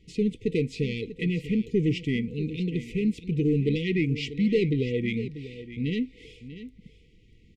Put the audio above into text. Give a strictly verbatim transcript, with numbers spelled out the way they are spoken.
Aggressionspotenzial in der Fankurve stehen und andere Fans bedrohen, beleidigen, Spieler beleidigen, ne?